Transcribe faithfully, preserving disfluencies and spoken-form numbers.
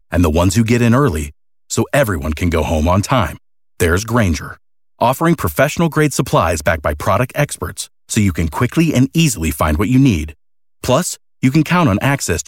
and the ones who get in early so everyone can go home on time. There's Grainger, offering professional-grade supplies backed by product experts so you can quickly and easily find what you need. Plus, you can count on access